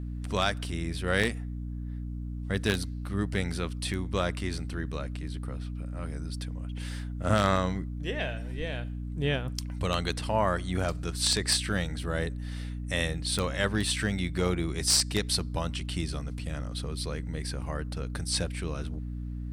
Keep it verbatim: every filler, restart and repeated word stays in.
black keys, right? Right, there's groupings of two black keys and three black keys across the path. Okay, this is too much. Um, yeah, yeah, yeah. But on guitar, you have the six strings, right? And so every string you go to, it skips a bunch of keys on the piano. So it's like makes it hard to conceptualize